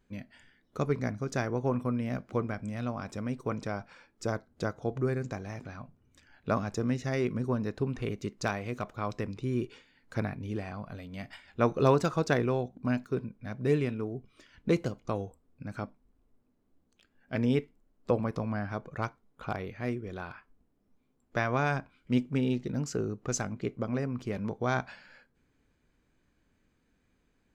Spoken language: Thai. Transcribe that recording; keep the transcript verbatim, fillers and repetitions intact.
เนี่ยก็เป็นการเข้าใจว่าคนคนนี้คนแบบนี้เราอาจจะไม่ควรจะจะจะคบด้วยตั้งแต่แรกแล้วเราอาจจะไม่ใช่ไม่ควรจะทุ่มเทจิตใจให้กับเขาเต็มที่ขนาดนี้แล้วอะไรเงี้ยเราเราก็จะเข้าใจโลกมากขึ้นนะครับได้เรียนรู้ได้เติบโตนะครับอันนี้ตรงไปตรงมาครับรักใครให้เวลาแปลว่ามีมีหนังสือภาษาอังกฤษบางเล่มเขียนบอกว่า